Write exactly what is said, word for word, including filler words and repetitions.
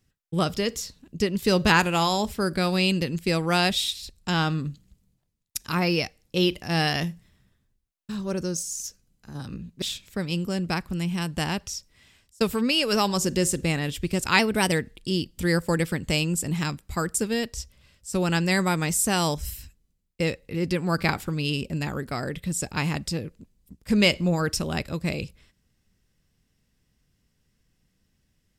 Loved it. Didn't feel bad at all for going. Didn't feel rushed. Um, I ate a, oh, what are those um, from England back when they had that? So for me, it was almost a disadvantage because I would rather eat three or four different things and have parts of it. So when I'm there by myself, it, it didn't work out for me in that regard because I had to commit more to like, okay,